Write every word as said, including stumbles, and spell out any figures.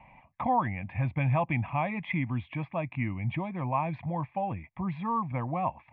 Corient has been helping high achievers just like you enjoy their lives more fully, preserve their wealth,